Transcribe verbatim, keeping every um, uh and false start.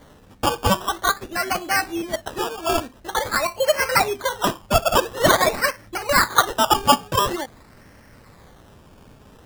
นั่นนั่นได้ดีเลยแล้วก็ถามว่ากูไม่ทำอะไรอีกคนอะไรฮะ